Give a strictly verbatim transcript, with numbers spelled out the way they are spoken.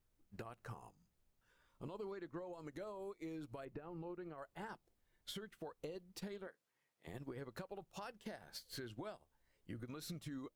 dot com. Another way to grow on the go is by downloading our app. Search for Ed Taylor. And we have a couple of podcasts as well. You can listen to